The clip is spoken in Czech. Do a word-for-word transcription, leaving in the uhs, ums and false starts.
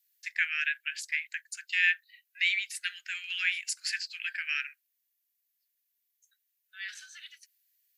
Ty kaváren pražských, tak co tě nejvíc nemotivovalo jí zkusit tuhle kavárnu? No já jsem si vždycky